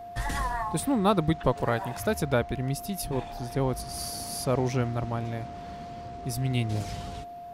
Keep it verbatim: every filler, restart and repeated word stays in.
То есть, ну, надо быть поаккуратнее. Кстати, да, переместить, вот, сделать с оружием нормальные изменения.